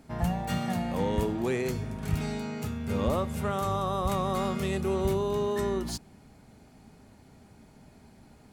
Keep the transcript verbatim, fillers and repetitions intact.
away up from it was